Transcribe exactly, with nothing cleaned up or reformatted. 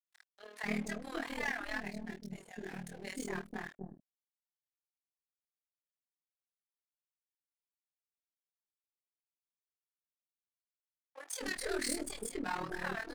嗯，反正这部《黑暗荣耀》还是蛮推荐的，然后特别下饭。我记得只有十几集吧，我看完都